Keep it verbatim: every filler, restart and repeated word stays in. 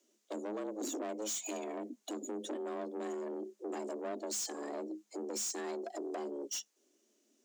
A woman with reddish hair talking to an old man by the waterside and beside a bench.